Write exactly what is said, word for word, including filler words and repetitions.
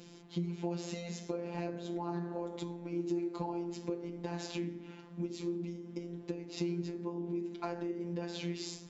He foresees perhaps one or two major coins per industry, which will be interchangeable with other industries.